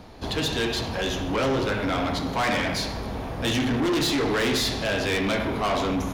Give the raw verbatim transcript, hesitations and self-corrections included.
statistics as well as economics and finance, as you can really see a race as a microcosm